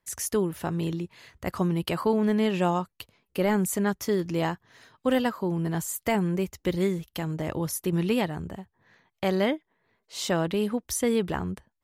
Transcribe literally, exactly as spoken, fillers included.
storfamilj där kommunikationen är rak, gränserna tydliga och relationerna ständigt berikande och stimulerande. Eller kör det ihop sig ibland?